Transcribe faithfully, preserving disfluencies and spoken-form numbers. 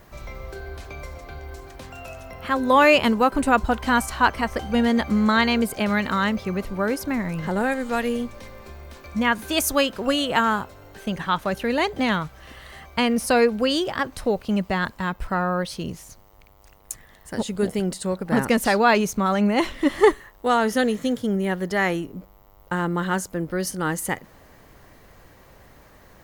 Hello and welcome to our podcast, Heart Catholic Women. My name is Emma and I'm here with Rosemary. Hello everybody. Now this week we are, I think, halfway through Lent now. And so we are talking about our priorities. Such a good thing to talk about. I was going to say, why are you smiling there? Well, I was only thinking the other day, uh, my husband Bruce and I sat